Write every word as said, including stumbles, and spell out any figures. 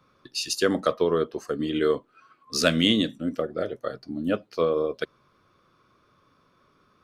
система, которая эту фамилию заменит, ну и так далее. Поэтому нет таких